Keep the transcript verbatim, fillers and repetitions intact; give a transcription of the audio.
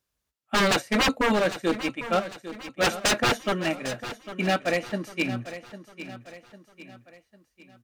En la seva coloració típica, les taques són negres i n'apareixen cinc.